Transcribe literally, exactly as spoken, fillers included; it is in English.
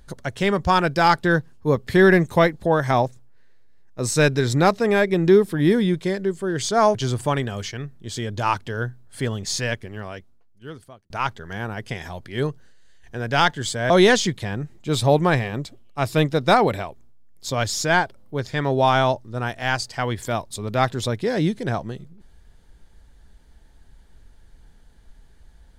I came upon a doctor who appeared in quite poor health. I said, there's nothing I can do for you you can't do for yourself, which is a funny notion. You see a doctor feeling sick, and you're like, you're the fucking doctor, man. I can't help you. And the doctor said, oh, yes, you can. Just hold my hand. I think that that would help. So I sat with him a while. Then I asked how he felt. So the doctor's like, yeah, you can help me.